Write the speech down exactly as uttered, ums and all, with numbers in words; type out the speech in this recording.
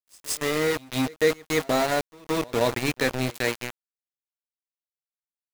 से बीटेक के बाद तो जॉब ही करनी चाहिए।